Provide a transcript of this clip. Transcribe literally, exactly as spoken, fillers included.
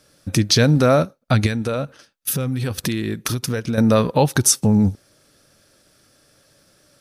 die Gender-Agenda förmlich auf die Drittweltländer aufgezwungen.